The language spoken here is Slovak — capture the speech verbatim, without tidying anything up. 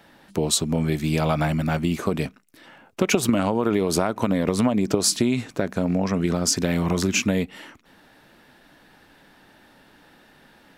spôsobom vyvíjala najmä na východe. To, čo sme hovorili o zákonnej rozmanitosti, tak môžem vyhlásiť aj o rozličnej